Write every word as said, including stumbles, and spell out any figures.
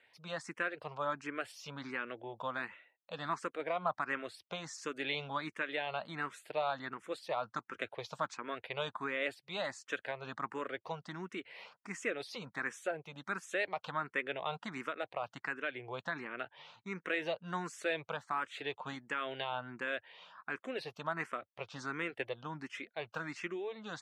Buonasera, con voi oggi Massimiliano Gugole e nel nostro programma parliamo spesso di lingua italiana in Australia, non fosse altro perché questo facciamo anche noi qui a S B S, cercando di proporre contenuti che siano sì interessanti di per sé, ma che mantengano anche viva la pratica della lingua italiana, impresa non sempre facile qui Down Under. Alcune settimane fa, precisamente dall'undici al tredici luglio,